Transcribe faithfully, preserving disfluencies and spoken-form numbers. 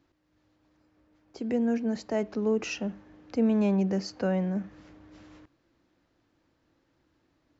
тебе нужно стать лучше ты меня недостойна